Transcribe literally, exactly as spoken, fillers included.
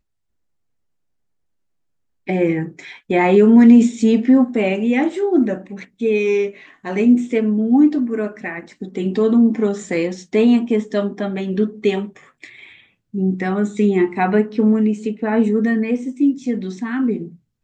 É, e aí o município pega e ajuda, porque além de ser muito burocrático, tem todo um processo, tem a questão também do tempo. Então, assim, acaba que o município ajuda nesse sentido, sabe?